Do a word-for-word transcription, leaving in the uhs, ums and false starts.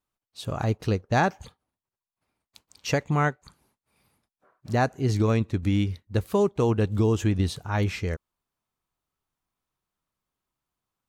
So I click that, check mark. That is going to be the photo that goes with this iShare.